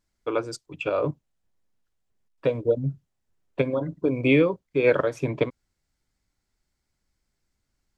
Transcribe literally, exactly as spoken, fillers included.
¿Tú las has escuchado? Tengo, en- tengo entendido que recientemente,